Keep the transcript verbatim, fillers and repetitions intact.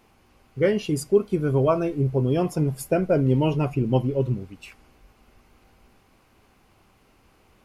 Gęsiej skórki wywołanej imponującym wstępem nie można filmowi odmówić.